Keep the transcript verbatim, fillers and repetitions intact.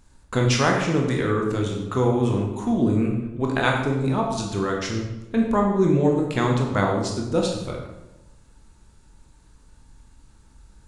Contraction of the Earth as it goes on cooling would act in the opposite direction and probably more than counterbalance the dust effect.